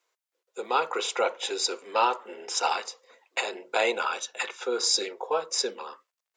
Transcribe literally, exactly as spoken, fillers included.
The microstructures of martensite and bainite at first seem quite similar.